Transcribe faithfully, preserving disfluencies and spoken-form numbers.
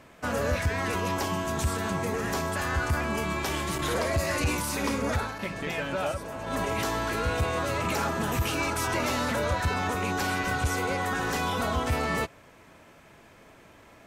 Hands up. Got my kickstand up.